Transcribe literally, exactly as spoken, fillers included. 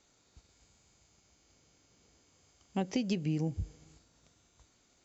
а ты дебил